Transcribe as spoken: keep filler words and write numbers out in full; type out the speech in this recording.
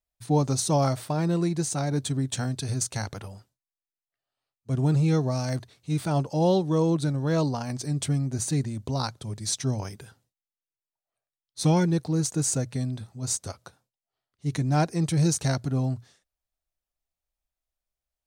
for the Tsar finally decided to return to his capital. But when he arrived, he found all roads and rail lines entering the city blocked or destroyed. Tsar Nicholas the Second was stuck. He could not enter his capital,